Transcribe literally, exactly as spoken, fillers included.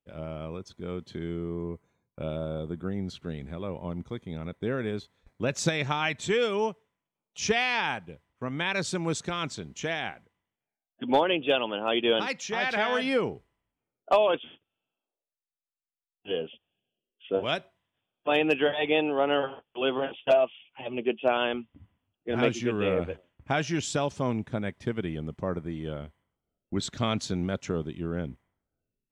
Uh, let's go to uh, the green screen. Hello, oh, I'm clicking on it. There it is. Let's say hi to Chad from Madison, Wisconsin. Chad. Good morning, gentlemen. How are you doing? Hi, Chad. Hi, Chad. How are you? Oh, it's it is. So, what? Playing the dragon, running, delivering stuff, having a good time. Gonna how's make a your good day uh, How's your cell phone connectivity in the part of the uh, Wisconsin metro that you're in?